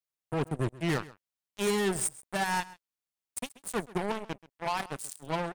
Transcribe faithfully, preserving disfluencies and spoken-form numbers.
fourth of this year, is that teams are going to try to slow